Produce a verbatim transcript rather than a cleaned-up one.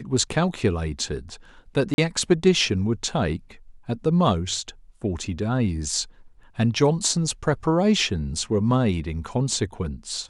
It was calculated that the expedition would take, at the most, forty days, and Johnson's preparations were made in consequence.